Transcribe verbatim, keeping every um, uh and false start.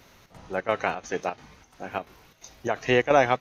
แล้วก็การอัพเซตอัพนะครับอยากเทก็ได้ครับ